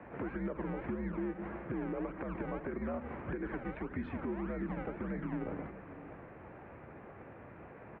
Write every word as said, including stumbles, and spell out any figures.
Pues en la promoción de, de la lactancia materna, del ejercicio físico y una alimentación equilibrada.